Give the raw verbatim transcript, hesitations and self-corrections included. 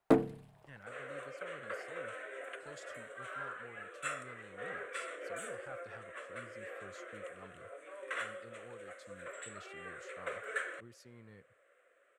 And I believe it's already saved close to, if not more than two million minutes. So we don't have to have a crazy first week number in, in order to finish the year strong. We're seeing it